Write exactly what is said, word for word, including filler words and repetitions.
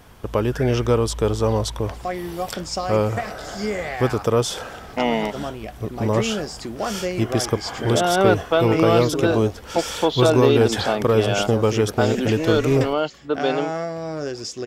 Полита Нижегородская, Арзамасского. В этот раз наш епископ Лысковской и Лукоянский будет возглавлять праздничную божественную литургию.